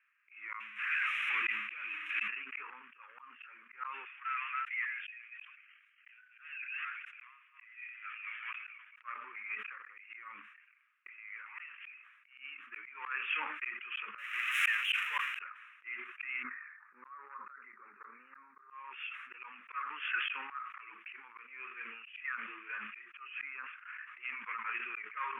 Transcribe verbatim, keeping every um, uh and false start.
Yang Oriental, Enrique Ontawan Salgado, en esta región gramense, y debido a eso estos ataques en su contra. Este nuevo ataque contra miembros de la UNPACU se suma a lo que hemos venido denunciando durante estos días en Palmarito de Cauta,